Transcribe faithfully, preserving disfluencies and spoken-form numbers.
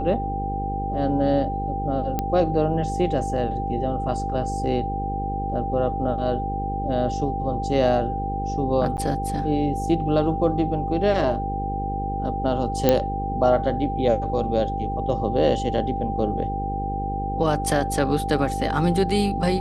করে এখানে আপনার কয়েক ধরনের সিট আছে আর কি, যেমন ফার্স্ট ক্লাস সিট, তারপর আপনার সুবন চেয়ার, সুবন, আচ্ছা আচ্ছা এই সিটগুলোর উপর ডিপেন্ড করে আপনার হচ্ছে ভাড়াটা ডিপিয়া করবে আর কি, কত হবে সেটা ডিপেন্ড করবে। ও আচ্ছা আচ্ছা বুঝতে পারছি। আমি যদি ভাই